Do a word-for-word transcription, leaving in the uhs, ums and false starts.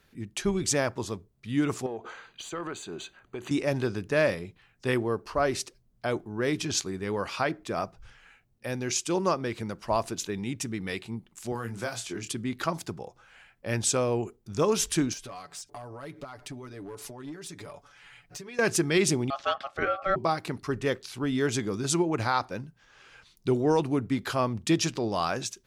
You're two examples of beautiful services, but at the end of the day, they were priced outrageously. They were hyped up, and they're still not making the profits they need to be making for investors to be comfortable. And so those two stocks are right back to where they were four years ago. To me, that's amazing. When you go back and predict three years ago, this is what would happen. The world would become digitalized.